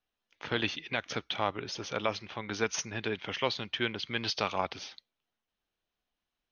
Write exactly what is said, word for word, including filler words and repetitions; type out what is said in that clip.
Völlig inakzeptabel ist das Erlassen von Gesetzen hinter den verschlossenen Türen des Ministerrates.